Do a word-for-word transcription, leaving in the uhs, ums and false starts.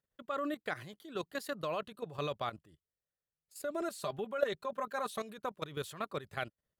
ବୁଝିପାରୁନି କାହିଁକି ଲୋକେ ସେ ଦଳଟିକୁ ଭଲ ପାଆନ୍ତି। ସେମାନେ ସବୁବେଳେ ଏକ ପ୍ରକାର ସଙ୍ଗୀତ ପରିବେଷଣ କରିଥାନ୍ତି।